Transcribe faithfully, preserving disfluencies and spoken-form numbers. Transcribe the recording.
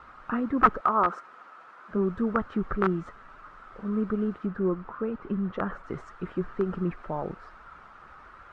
I do but ask, though do what you please. Only believe you do a great injustice if you think me false.